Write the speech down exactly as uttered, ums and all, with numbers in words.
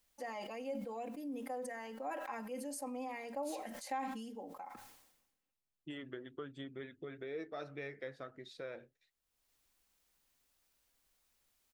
जाएगा, ये दौर भी निकल जाएगा और आगे जो समय आएगा वो अच्छा ही होगा। जी बिल्कुल, जी बिल्कुल, मेरे पास भी एक ऐसा किस्सा है।